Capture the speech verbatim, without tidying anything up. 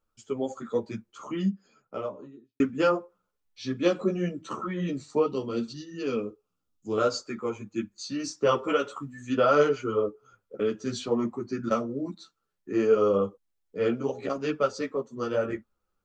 justement fréquenté de truies. Alors, j'ai bien, j'ai bien connu une truie une fois dans ma vie. euh, voilà, c'était quand j'étais petit. C'était un peu la truie du village. euh, elle était sur le côté de la route et, euh, et elle nous regardait passer quand on allait à l'école.